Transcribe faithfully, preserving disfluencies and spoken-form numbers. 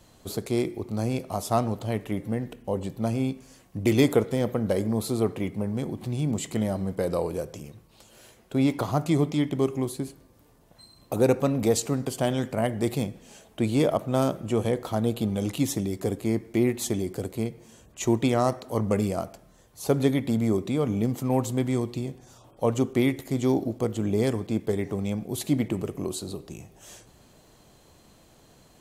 हो सके उतना ही आसान होता है ट्रीटमेंट, और जितना ही डिले करते हैं अपन डायग्नोसिस और ट्रीटमेंट में उतनी ही मुश्किलें हमें पैदा हो जाती हैं। तो ये कहाँ की होती है ट्यूबरकुलोसिस? अगर अपन गैस्ट्रोइंटेस्टाइनल ट्रैक्ट देखें तो ये अपना जो है खाने की नलकी से लेकर के पेट से लेकर के छोटी आंत और बड़ी आंत सब जगह टीबी होती है, और लिम्फ नोड्स में भी होती है, और जो पेट के जो ऊपर जो लेयर होती है पेरिटोनियम उसकी भी ट्यूबरकुलोसिस होती है।